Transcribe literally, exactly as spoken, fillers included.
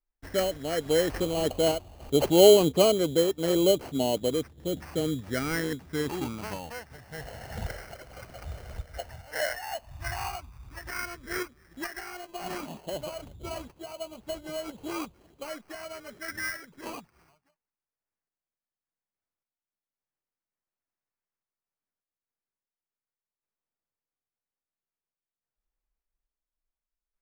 Felt vibration like that. This rolling thunder bait may look small, but it's put some giant fish in the boat. You got him! You got him, buddy! Nice job on the figure eight tooth! Nice job on the figure eight tooth!